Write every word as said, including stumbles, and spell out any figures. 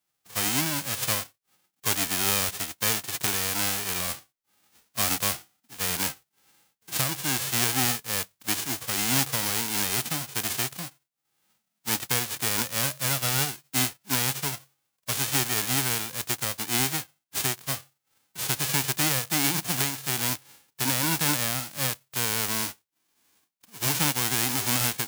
Ukraine, og så går de videre til de baltiske lande eller andre lande. Samtidig siger vi, at hvis Ukraine kommer ind i NATO, så er de sikre. Men de baltiske lande er allerede i NATO, og så siger vi alligevel, at det gør dem ikke sikre. Så det synes jeg, det er, det er en problemstilling. Den anden, den er, at øh, Rusland rykkede ind med et hundrede og halvfems